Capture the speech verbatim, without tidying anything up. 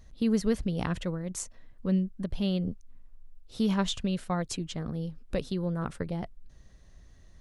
He was with me afterwards. When the pain, he hushed me far too gently, but he will not forget.